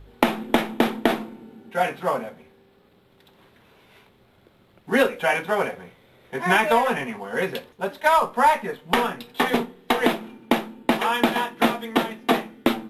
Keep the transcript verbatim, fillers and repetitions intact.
Try to throw it at me. Really, try to throw it at me. It's not going anywhere, is it? Let's go, practice. One, two, three. I'm not dropping my stick.